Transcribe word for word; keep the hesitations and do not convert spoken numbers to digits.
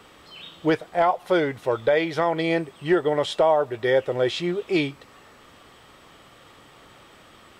without food for days on end, you're going to starve to death unless you eat